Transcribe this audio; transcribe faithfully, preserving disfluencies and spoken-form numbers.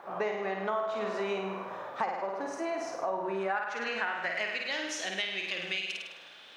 then we're not using hypothesis, or we actually have the evidence, and then we can make